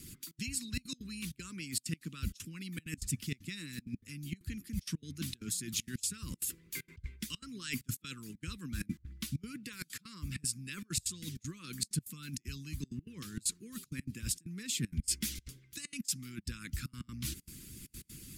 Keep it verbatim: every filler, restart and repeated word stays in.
These legal weed gummies take about twenty minutes to kick in, and you can control the dosage yourself. Unlike the federal government, Mood dot com has never sold drugs to fund illegal wars or clandestine missions. Thanks, Mood dot com.